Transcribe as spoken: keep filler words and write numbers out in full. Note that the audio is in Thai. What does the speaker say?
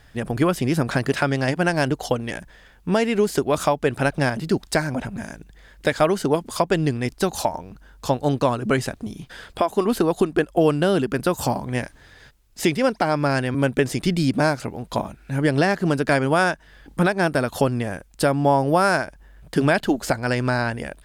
เนี่ยผมคิดว่าสิ่งที่สำคัญคือทำยังไงให้พนักงานทุกคนเนี่ยไม่ได้รู้สึกว่าเขาเป็นพนักงานที่ถูกจ้างมาทำงานแต่เขารู้สึกว่าเขาเป็นหนึ่งในเจ้าของขององค์กรหรือบริษัทนี้พอคุณรู้สึกว่าคุณเป็นโอนเนอร์หรือเป็นเจ้าของเนี่ยสิ่งที่มันตามมาเนี่ยมันเป็นสิ่งที่ดีมากสำหรับองค์กรนะครับอย่างแรกคือมันจะกลายเป็นว่าพนักงานแต่ละคนเนี่ยจะมองว่าถึงแม้ถูกสั่งอะไรมาเนี่ย